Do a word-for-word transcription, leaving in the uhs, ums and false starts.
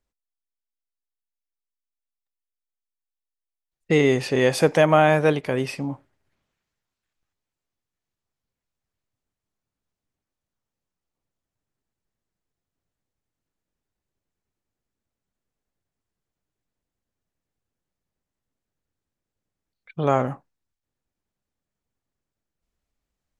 Sí, sí, ese tema es delicadísimo. Claro.